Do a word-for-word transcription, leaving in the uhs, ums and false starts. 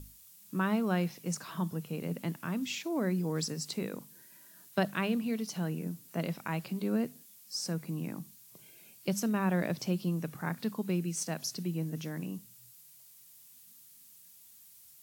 My life is complicated, and I'm sure yours is too. But I am here to tell you that if I can do it, so can you. It's a matter of taking the practical baby steps to begin the journey.